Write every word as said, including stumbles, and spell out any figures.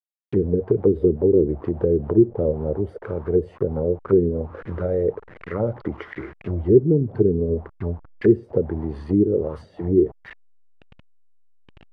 jer ne treba zaboraviti da je brutalna ruska agresija na Ukrajinu, da je praktički u jednom trenutku destabilizirala svijet.